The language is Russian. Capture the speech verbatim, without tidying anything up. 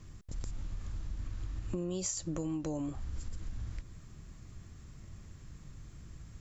мисс бум бум